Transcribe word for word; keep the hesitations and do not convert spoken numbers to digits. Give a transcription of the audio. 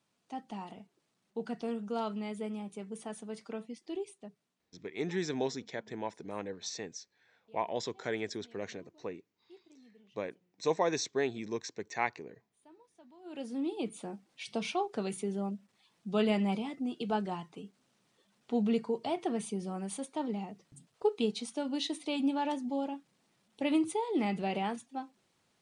Татары, у которых главное занятие высасывать кровь из туристов. But injuries have mostly kept him off the mound ever since, while also cutting into his production at the plate. But so far this spring, he looks spectacular. Само собой разумеется, что шелковый сезон более нарядный и богатый. Публику этого сезона составляют купечество выше среднего разбора, провинциальное дворянство,